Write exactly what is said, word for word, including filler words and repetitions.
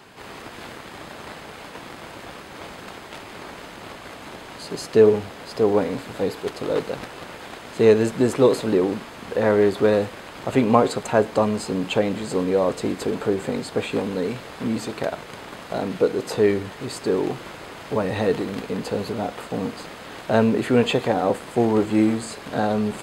So still still waiting for Facebook to load that. So yeah, there's, there's lots of little areas where I think Microsoft has done some changes on the R T to improve things, especially on the music app, um, but the two is still way ahead in, in terms of app performance. Um, if you want to check out our full reviews um,